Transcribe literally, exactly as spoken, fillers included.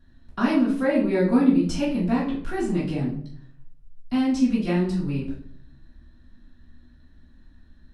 I am afraid we are going to be taken back to prison again." And he began to weep.